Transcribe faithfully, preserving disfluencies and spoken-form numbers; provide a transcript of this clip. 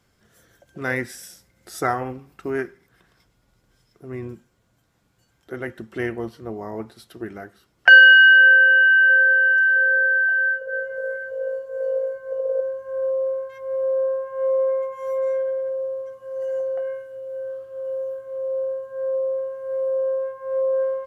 nice sound to it. I mean, I like to play it once in a while just to relax.